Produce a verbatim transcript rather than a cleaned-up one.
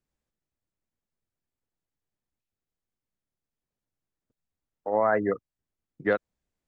Oh, yo, yo